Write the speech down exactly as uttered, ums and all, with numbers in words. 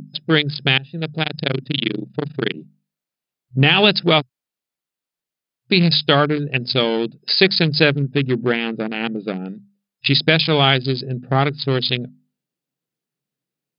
Let's bring Smashing the Plateau to you for free. Now let's welcome. She has started and sold six and seven figure brands on Amazon. She specializes in product sourcing